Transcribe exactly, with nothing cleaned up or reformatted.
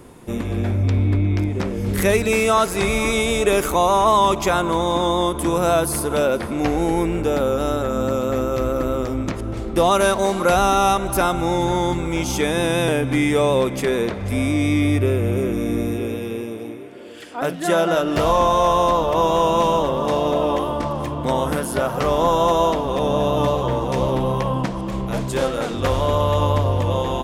خیلی زیر خاکن و تو حسرت موندم، داره عمرم تموم میشه بیا که دیره. عجل الله ماه زهرا، عجل الله